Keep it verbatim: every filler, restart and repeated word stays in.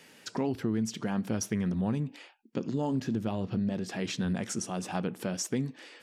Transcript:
scroll through Instagram first thing in the morning, but long to develop a meditation and exercise habit first thing.